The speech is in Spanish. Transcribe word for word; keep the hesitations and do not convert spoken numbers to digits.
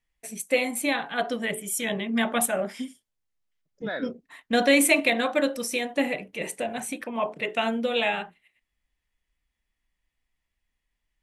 Resistencia a tus decisiones, me ha pasado. Claro, No te dicen que no, pero tú sientes que están así como apretando la...